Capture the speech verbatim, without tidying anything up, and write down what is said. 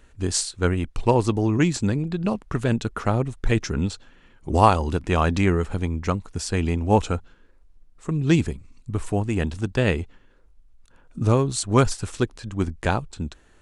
This very plausible reasoning did not prevent a crowd of patrons, wild at the idea of having drunk the saline water, from leaving before the end of the day. Those worst afflicted with gout and